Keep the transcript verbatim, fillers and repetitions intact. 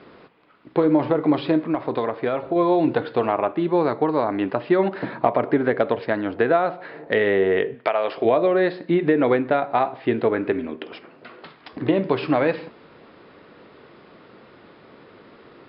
Podemos ver como siempre una fotografía del juego, un texto narrativo, de acuerdo a la ambientación, a partir de catorce años de edad, eh, para dos jugadores y de noventa a ciento veinte minutos. Bien, pues una vez